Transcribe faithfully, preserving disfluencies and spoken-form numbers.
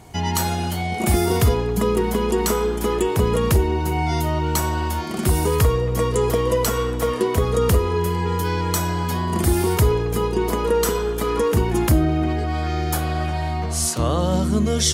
Sağınış